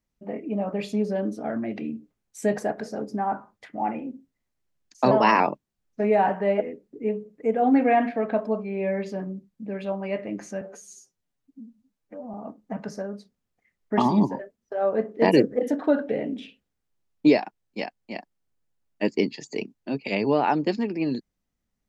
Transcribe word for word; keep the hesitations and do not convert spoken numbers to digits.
the, you know, their seasons are maybe six episodes, not twenty. So, oh, wow. So yeah, they it, it only ran for a couple of years, and there's only, I think, six uh, episodes per oh, season. So it, it's, is... a, it's a quick binge. Yeah, yeah, yeah. That's interesting. Okay, well, I'm definitely